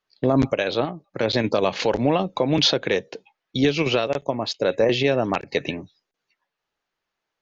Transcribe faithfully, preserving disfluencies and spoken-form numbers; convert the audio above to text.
L'empresa presenta la fórmula com un secret i és usada com a estratègia de màrqueting.